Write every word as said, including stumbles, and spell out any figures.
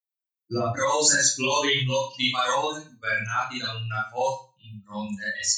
La prosa esplode in lotti di parole governati da una forte impronta espressiva.